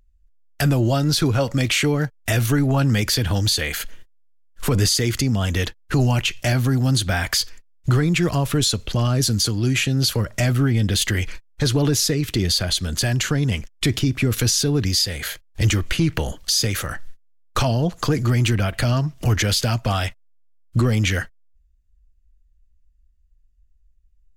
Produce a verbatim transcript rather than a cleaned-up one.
and the ones who help make sure everyone makes it home safe. For the safety-minded who watch everyone's backs, Grainger offers supplies and solutions for every industry, as well as safety assessments and training to keep your facilities safe and your people safer. Call, click Grainger dot com, or just stop by. Grainger,